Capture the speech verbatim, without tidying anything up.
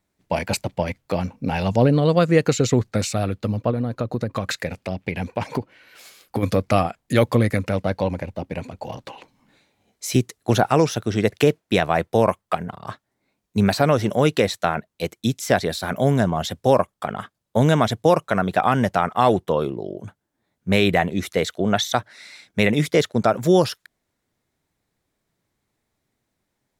paikasta paikkaan näillä valinnoilla, vai viekö se suhteessa älyttömän paljon aikaa, kuten kaksi kertaa pidempään kuin, kuin tota joukkoliikenteellä tai kolme kertaa pidempään kuin autolla. Sitten kun sä alussa kysyit, että keppiä vai porkkanaa, niin mä sanoisin oikeastaan, että itse asiassahan ongelma on se porkkana. Ongelma on se porkkana, mikä annetaan autoiluun meidän yhteiskunnassa. Meidän yhteiskunta on vuosi